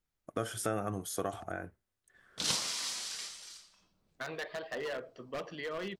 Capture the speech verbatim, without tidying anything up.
مقدرش استغنى عنهم الصراحة يعني. عندك حل حقيقه تطبيقات الاي اي